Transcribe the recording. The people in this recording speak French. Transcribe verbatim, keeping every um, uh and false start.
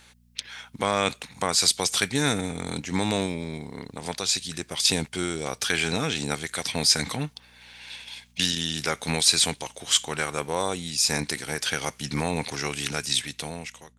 Bah, t bah, ça se passe très bien, heu, du moment où l'avantage, c'est qu'il est parti un peu à très jeune âge, il avait quatre ans, cinq ans. Puis il a commencé son parcours scolaire là-bas, il s'est intégré très rapidement, donc aujourd'hui il a dix-huit ans, je crois